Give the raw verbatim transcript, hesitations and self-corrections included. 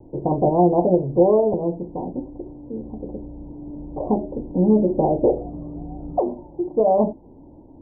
or something. I don't know, I think it was boring, and I was just like, let's just see if I could just cut it, and I was just like, so